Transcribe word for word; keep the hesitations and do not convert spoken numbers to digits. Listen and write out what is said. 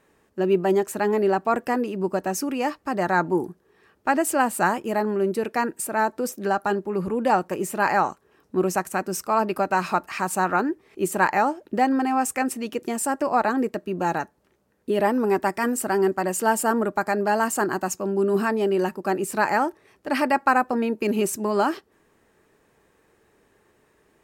Lebih banyak serangan dilaporkan di ibu kota Suriah pada Rabu. Pada Selasa, Iran meluncurkan seratus delapan puluh rudal ke Israel, merusak satu sekolah di kota Hod Hasaron, Israel, dan menewaskan sedikitnya satu orang di tepi barat. Iran mengatakan serangan pada Selasa merupakan balasan atas pembunuhan yang dilakukan Israel terhadap para pemimpin Hizbullah